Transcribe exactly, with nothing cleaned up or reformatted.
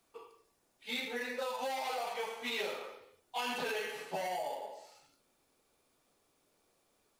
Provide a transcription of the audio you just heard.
Keep hitting the wall of your fear until it falls.